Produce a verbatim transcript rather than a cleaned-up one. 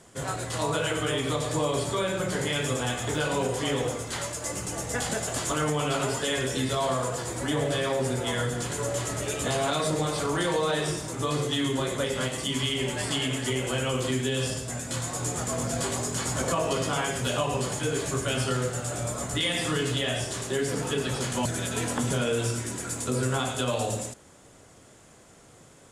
I'll let everybody up close. Go ahead and put your hands on that. Give that a little feel. I want everyone to understand that these are real males in here. And I also want you to realize, those of you who like late night T V and see Jay Leno do this a couple of times with the help of a physics professor, the answer is yes, there's some physics involved because those are not dull.